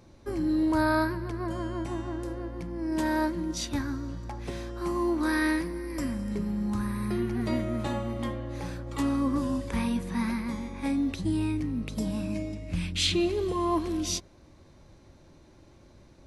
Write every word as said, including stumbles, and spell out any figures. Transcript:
桥弯弯，哦，白帆片片是梦想。